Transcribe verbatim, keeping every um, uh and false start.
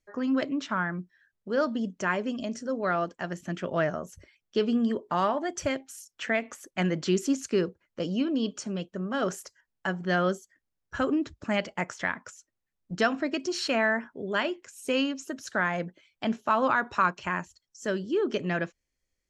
Sparkling Wit and Charm, we'll be diving into the world of essential oils, giving you all the tips, tricks, and the juicy scoop that you need to make the most of those potent plant extracts. Don't forget to share, like, save, subscribe, and follow our podcast so you get notified